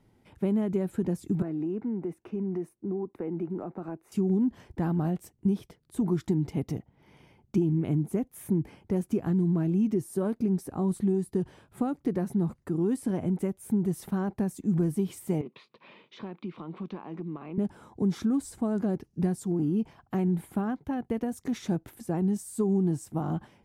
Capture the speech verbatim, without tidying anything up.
wenn er der für das Überleben des Kindes notwendigen Operation damals nicht zugestimmt hätte. Dem Entsetzen, das die Anomalie des Säuglings auslöste, folgte das noch größere Entsetzen des Vaters über sich selbst, schreibt die Frankfurter Allgemeine und schlussfolgert Dassuet, ein Vater, der das Geschöpf seines Sohnes war,